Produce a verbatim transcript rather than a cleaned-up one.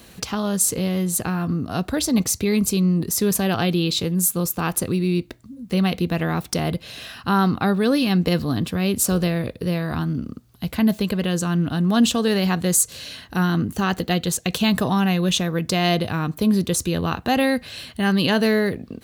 tell us is um, a person experiencing suicidal ideations, those thoughts that we be, they might be better off dead, um, are really ambivalent, right? So they're they're on. I kind of think of it as on, on one shoulder, they have this um, thought that I just, I can't go on. I wish I were dead. Um, things would just be a lot better. And on the other,